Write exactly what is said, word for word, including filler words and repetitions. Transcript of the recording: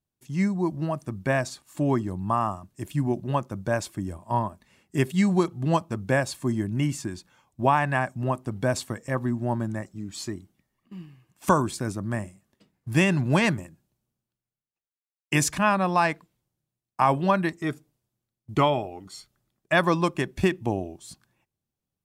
if you would want the best for your mom, if you would want the best for your aunt, if you would want the best for your nieces, why not want the best for every woman that you see? Mm. First as a man. Then women. It's kind of like, I wonder if dogs ever look at pit bulls